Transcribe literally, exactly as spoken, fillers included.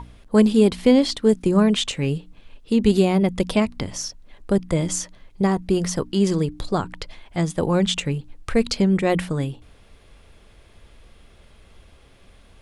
When he had finished with the orange tree, he began at the cactus, but this, not being so easily plucked as the orange tree, pricked him dreadfully.